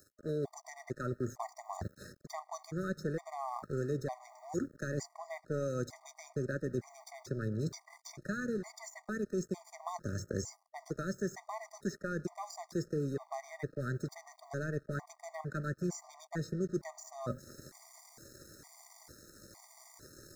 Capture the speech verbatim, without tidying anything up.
de calcul foarte mare. Deci am continuat celebra legea lui Moore, care spune că circuite integrate devin din ce în ce mai mici, și care lege se pare că este infirmată astăzi. Pentru că astăzi se pare totuși că din cauza acestei bariere cuantice, de tunelare cuantică, ne-am cam atins limita și nu putem să